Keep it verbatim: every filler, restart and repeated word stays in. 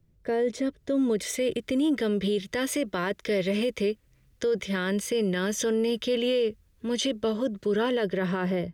कल जब तुम मुझसे इतनी गंभीरता से बात कर रहे थे तो ध्यान से न सुनने के लिए मुझे बहुत बुरा लग रहा है।